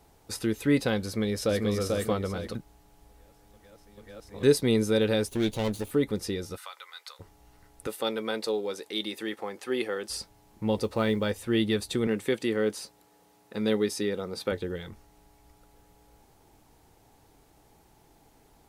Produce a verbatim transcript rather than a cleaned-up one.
through three times as many cycles as the fundamental. This means that it has three times the frequency as the fundamental. The fundamental was eighty-three point three hertz, multiplying by three gives two hundred fifty hertz, and there we see it on the spectrogram.